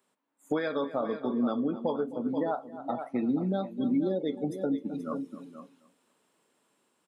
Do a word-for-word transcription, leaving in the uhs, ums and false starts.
Fue adoptado por una muy pobre familia argelina judía de Constantinopla.